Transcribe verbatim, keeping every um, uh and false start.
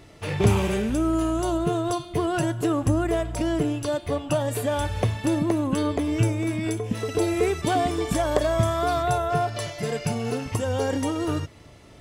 Berlumpur tubuh dan keringat membasah bumi. Di penjara terkurung terhukum.